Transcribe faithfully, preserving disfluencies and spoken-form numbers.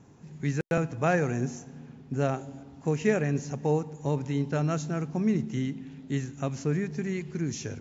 Without violence, the coherent support of the international community is absolutely crucial.